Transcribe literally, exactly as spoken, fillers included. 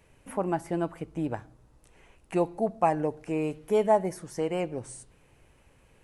Información objetiva, que ocupa lo que queda de sus cerebros